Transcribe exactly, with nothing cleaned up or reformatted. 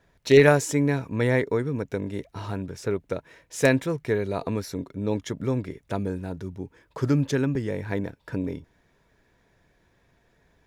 ꯆꯦꯔꯥꯁꯤꯡꯅ ꯃꯌꯥꯏ ꯑꯣꯏꯕ ꯃꯇꯝꯒꯤ ꯑꯍꯥꯟꯕ ꯁꯔꯨꯛꯇ ꯁꯦꯟꯇ꯭ꯔꯦꯜ ꯀꯦꯔꯂꯥ ꯑꯃꯁꯨꯡ ꯅꯣꯡꯆꯨꯞꯂꯣꯝꯒꯤ ꯇꯥꯃꯤꯜ ꯅꯥꯗꯨꯕꯨ ꯈꯨꯗꯨꯝ ꯆꯟꯂꯝꯕ ꯌꯥꯏ ꯍꯥꯏꯅ ꯈꯪꯅꯩ꯫